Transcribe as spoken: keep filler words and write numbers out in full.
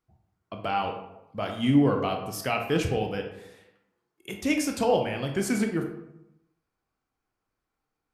about about you or about the Scott Fish Bowl that it takes a toll, man. Like, this isn't your